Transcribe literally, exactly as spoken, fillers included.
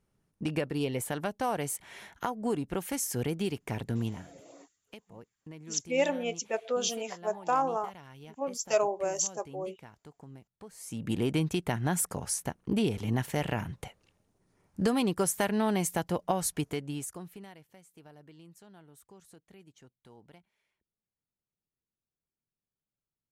Di Gabriele Salvatores, auguri professore di Riccardo Milani. Сбер, мне тебя тоже не хватало. Будь здоровая с тобой. Come possibile identità nascosta di Elena Ferrante. Domenico Starnone è stato ospite di Sconfinare Festival a Bellinzona lo scorso tredici ottobre.